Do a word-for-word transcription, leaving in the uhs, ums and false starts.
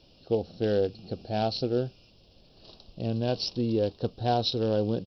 cofarad capacitor, and that's the uh, capacitor I went